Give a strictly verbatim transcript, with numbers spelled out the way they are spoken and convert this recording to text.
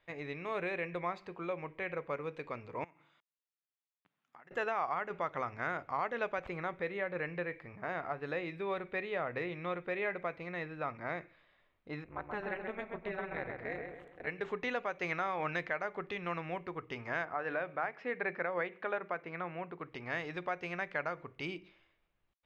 இது இன்னொரு ரெண்டு மாதத்துக்குள்ளே முட்டையிடுற பருவத்துக்கு வந்துடும். அடுத்ததாக ஆடு பார்க்கலாங்க. ஆடில் பார்த்தீங்கன்னா பெரிய ஆடு ரெண்டு இருக்குங்க. அதில் இது ஒரு பெரிய ஆடு, இன்னொரு பெரிய ஆடு பார்த்தீங்கன்னா இது தாங்க. இது மற்றது ரெண்டுமே குட்டி தாங்க இருக்குது. ரெண்டு குட்டியில் பார்த்தீங்கன்னா ஒன்று கெடா குட்டி, இன்னொன்று மூட்டு குட்டிங்க. அதில் பேக் சைடு இருக்கிற ஒயிட் கலர் பார்த்தீங்கன்னா மூட்டு குட்டிங்க, இது பார்த்தீங்கன்னா கெடா குட்டி.